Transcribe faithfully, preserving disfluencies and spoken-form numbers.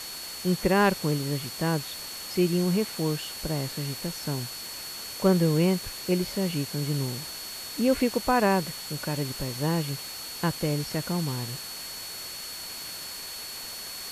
Entrar com eles agitados seria um reforço para essa agitação. Quando eu entro, eles se agitam de novo. E eu fico parada, com cara de paisagem, até eles se acalmarem.